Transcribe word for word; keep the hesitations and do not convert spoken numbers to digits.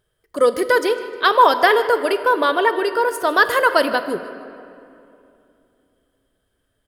କ୍ରୋଧିତ ଯେ ଆମ ଅଦାଲତଗୁଡ଼ିକ ମାମଲାଗୁଡ଼ିକର ସମାଧାନ କରିବାକୁ